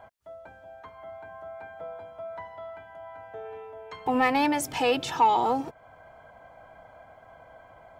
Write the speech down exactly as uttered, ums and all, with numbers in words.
Well, my name is Paige Hall.